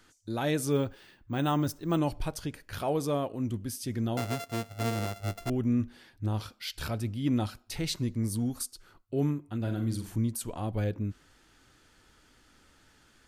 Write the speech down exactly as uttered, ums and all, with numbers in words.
leise. Mein Name ist immer noch Patrick Krauser und du bist hier genau richtig, wenn du nach Methoden, nach Strategien, nach Techniken suchst, um an deiner Misophonie zu arbeiten.